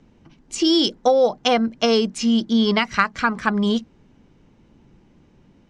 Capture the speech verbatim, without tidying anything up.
T O M A T E นะคะคำคำนี้